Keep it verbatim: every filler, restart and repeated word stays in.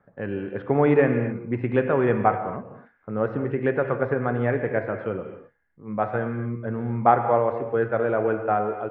El, es como ir en bicicleta o ir en barco, ¿no? Cuando vas en bicicleta tocas el manillar y te caes al suelo. Vas en, en un barco o algo así, puedes darle la vuelta al, al